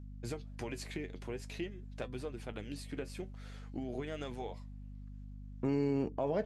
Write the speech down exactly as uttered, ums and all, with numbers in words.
Par exemple, pour l'escrime, pour l'escrime, t'as besoin de faire de la musculation ou rien à voir? Hum, en vrai,